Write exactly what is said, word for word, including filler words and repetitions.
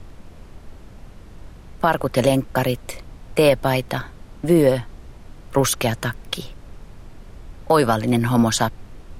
Farkut ja lenkkarit, teepaita, vyö, ruskea takki. Oivallinen homo sappi.